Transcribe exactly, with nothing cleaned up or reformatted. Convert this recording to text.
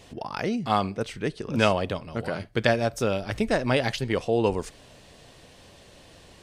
Why? Um, that's ridiculous. No, I don't know okay. why. But that that's a. I think that might actually be a holdover.